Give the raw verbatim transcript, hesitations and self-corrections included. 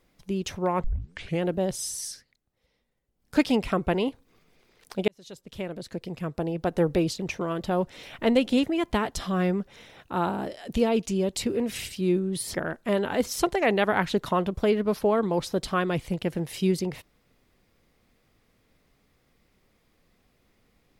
the Toronto Cannabis Cooking Company. I guess it's just the Cannabis Cooking Company, but they're based in Toronto. And they gave me at that time uh, the idea to infuse. And it's something I never actually contemplated before. Most of the time I think of infusing